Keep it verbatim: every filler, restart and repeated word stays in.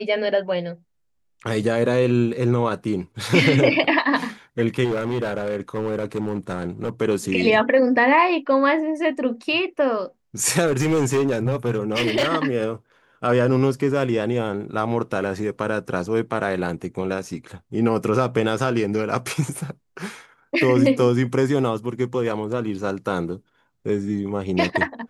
Y ya no eras bueno. Ahí ya era el, el novatín, el que iba a mirar a ver cómo era que montaban, ¿no? Pero Que le iba sí, a preguntar, ay, ¿cómo haces ese truquito? sí, a ver si me enseñan, ¿no? Pero no, a mí me daba miedo. Habían unos que salían y iban la mortal así de para atrás o de para adelante con la cicla. Y nosotros apenas saliendo de la pista, todos, todos impresionados porque podíamos salir saltando. Entonces, sí, imagínate.